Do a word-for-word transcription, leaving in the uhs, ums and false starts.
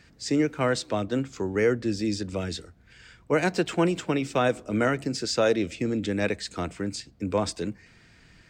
Senior Correspondent for Rare Disease Advisor. We're at the twenty twenty-five American Society of Human Genetics Conference in Boston,